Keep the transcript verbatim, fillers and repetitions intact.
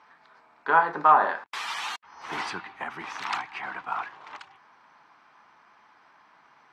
Go ahead and buy it. They took everything I cared about.